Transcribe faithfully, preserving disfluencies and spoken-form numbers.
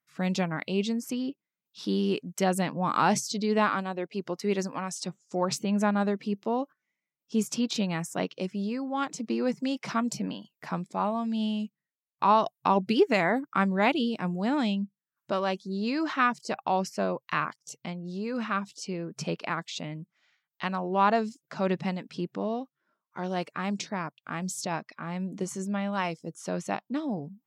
infringe on our agency. He doesn't want us to do that on other people too. He doesn't want us to force things on other people. He's teaching us, like, if you want to be with me, come to me, come follow me. I'll, I'll be there. I'm ready. I'm willing. But like, you have to also act and you have to take action. And a lot of codependent people are like, I'm trapped. I'm stuck. I'm, this is my life. It's so sad. No,